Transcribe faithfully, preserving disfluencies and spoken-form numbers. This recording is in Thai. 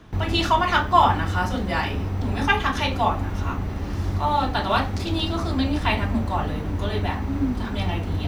บางทีเขามาทักก่อนนะคะส่วนใหญ่หนูไม่ค่อยทักใครก่อนนะคะก็แต่ว่าที่นี่ก็คือไม่มีใครทักหนูก่อนเลยหนูก็เลยแบบจะทำยังไงดี